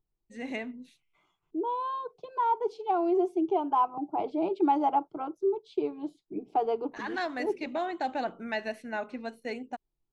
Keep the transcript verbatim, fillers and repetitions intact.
Gemos. Não, que nada, tinha uns assim que andavam com a gente, mas era por outros motivos, em fazer grupo Ah, de não, mas estudo. que bom, então, pela... mas é sinal que você, então.